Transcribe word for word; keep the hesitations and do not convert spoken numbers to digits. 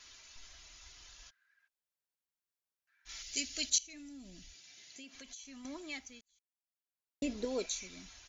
Ты почему? Ты почему не отвечаешь своей дочери?